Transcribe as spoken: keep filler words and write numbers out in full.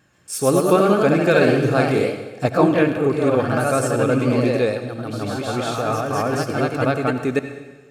ಸ್ವಲ್ಪನೂ ಕನಿಕರ ಇದ್ದ ಹಾಗೆ ಅಕೌಂಟೆಂಟ್ ಕೊಟ್ಟಿರೋ ಹಣಕಾಸು ವರದಿ ನೋಡಿದ್ರೆ ನಮ್ಮ ಭವಿಷ್ಯ ಹಾಳು ಥರ ಕಾಣ್ತಿದೆ.